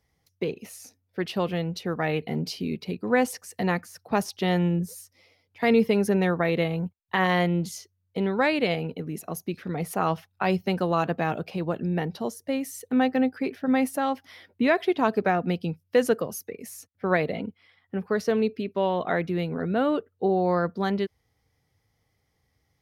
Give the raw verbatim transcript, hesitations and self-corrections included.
space for children to write and to take risks and ask questions, try new things in their writing. And in writing, at least I'll speak for myself, I think a lot about, okay, what mental space am I going to create for myself? But you actually talk about making physical space for writing. And of course, so many people are doing remote or blended